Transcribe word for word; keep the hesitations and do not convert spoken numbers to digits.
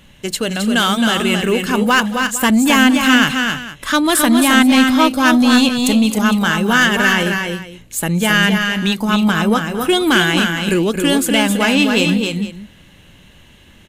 จะชวนน้องๆมาเรียนรู้คำว่าสัญญาณค่ะคำว่าสัญญาณในข้อความนี้จะมีความหมายว่าอะไรสัญญาณมีความหมายว่าเครื่องหมายหรือว่าเครื่องแสดงไว้ให้เห็น